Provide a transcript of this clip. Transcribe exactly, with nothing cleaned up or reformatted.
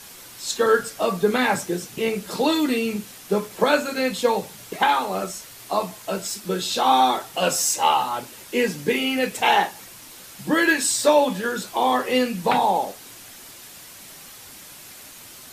skirts of Damascus, including the presidential palace of Bashar Assad, is being attacked. British soldiers are involved.